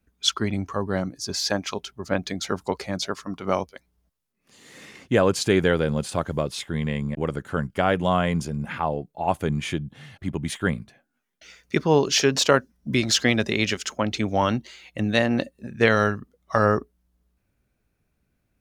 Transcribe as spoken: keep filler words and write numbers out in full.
screening program is essential to preventing cervical cancer from developing. Yeah, let's stay there then. Let's talk about screening. What are the current guidelines and how often should people be screened? People should start being screened at the age of twenty-one, and then there are